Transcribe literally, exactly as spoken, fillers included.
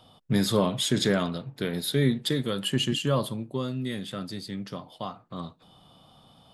没错，是这样的，对，所以这个确实需要从观念上进行转化啊。